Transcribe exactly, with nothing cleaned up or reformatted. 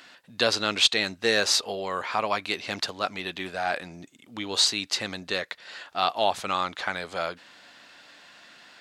doesn't understand this, or how do I get him to let me to do that? And we will see Tim and Dick uh, off and on kind of uh,